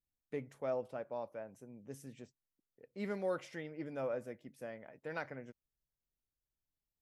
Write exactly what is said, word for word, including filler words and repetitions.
Big twelve type offense. And this is just even more extreme, even though, as I keep saying, they're not going to just